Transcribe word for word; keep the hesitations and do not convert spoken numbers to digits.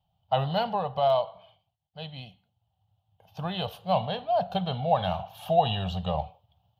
I remember about maybe three or no, maybe not, it could have been more now, four years ago.